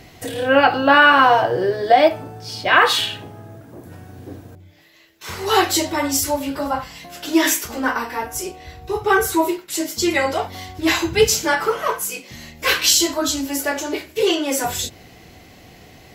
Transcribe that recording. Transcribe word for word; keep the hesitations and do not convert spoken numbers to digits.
Tralaleciarz? Płacze pani Słowikowa w gniazdku na akacji, bo pan Słowik przed dziewiątą miał być na kolacji. Tak się godzin wyznaczonych pilnie zawsze.